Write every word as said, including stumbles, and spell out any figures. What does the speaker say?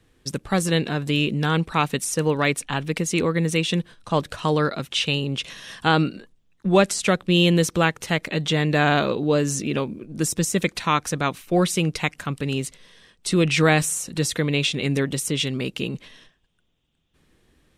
is the president of the nonprofit civil rights advocacy organization called Color of Change. Um, what struck me in this Black Tech agenda was, you know, the specific talks about forcing tech companies to address discrimination in their decision making.